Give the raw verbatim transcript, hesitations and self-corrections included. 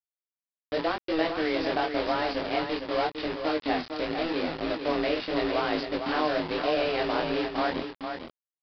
The documentary is about the rise of anti-corruption protests in India and the formation and rise to power of the A A M Aadmi Party.